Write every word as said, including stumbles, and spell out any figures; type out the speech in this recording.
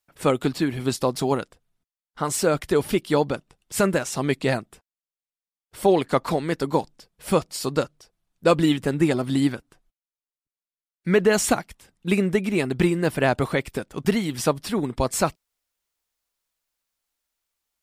för kulturhuvudstadsåret. Han sökte och fick jobbet. Sedan dess har mycket hänt. Folk har kommit och gått, fötts och dött. Det har blivit en del av livet. Med det sagt, Lindegren brinner för det här projektet och drivs av tron på att satsa